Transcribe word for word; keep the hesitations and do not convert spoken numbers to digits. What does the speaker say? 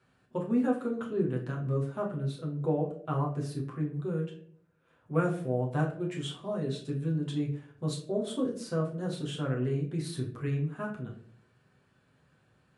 But we have concluded that both happiness and God are the supreme good. Wherefore that which is highest divinity must also itself necessarily be supreme happiness.